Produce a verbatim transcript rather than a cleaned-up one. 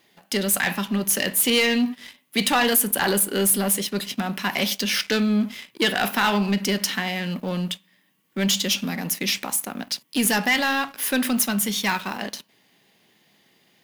dir das einfach nur zu erzählen. Wie toll das jetzt alles ist, lasse ich wirklich mal ein paar echte Stimmen ihre Erfahrungen mit dir teilen und wünsche dir schon mal ganz viel Spaß damit. Isabella, fünfundzwanzig Jahre alt.